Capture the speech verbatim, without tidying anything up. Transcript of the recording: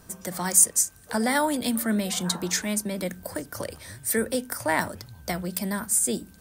devices, allowing information to be transmitted quickly through a cloud that we cannot see.